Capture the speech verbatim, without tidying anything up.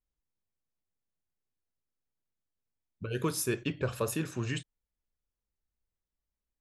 Bah écoute, c'est hyper facile, faut juste